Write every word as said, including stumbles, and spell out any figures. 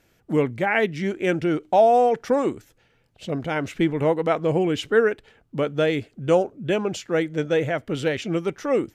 will guide you into all truth. Sometimes people talk about the Holy Spirit, but they don't demonstrate that they have possession of the truth.